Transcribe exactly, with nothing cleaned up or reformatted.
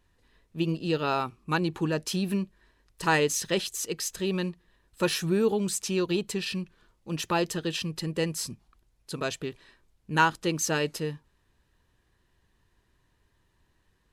Wegen ihrer manipulativen, teils rechtsextremen, verschwörungstheoretischen und spalterischen Tendenzen, zum Beispiel Nachdenkseite,